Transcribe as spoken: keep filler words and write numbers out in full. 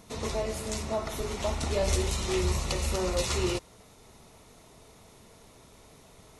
So guys, yung cups of the backyard is this, the fur, okay.